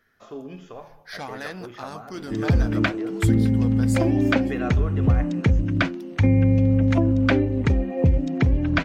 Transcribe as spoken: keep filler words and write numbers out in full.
Charlène a un peu de mal avec tout ce qui doit passer.